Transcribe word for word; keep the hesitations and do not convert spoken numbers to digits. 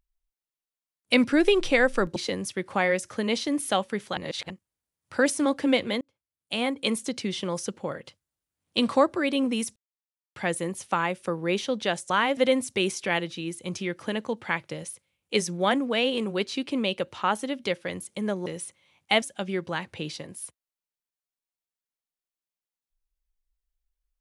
Improving care for patients requires clinician self-reflection, personal commitment, and institutional support. Incorporating these presents five for racial justice live evidence-based strategies into your clinical practice is one way in which you can make a positive difference in the lives of your Black patients.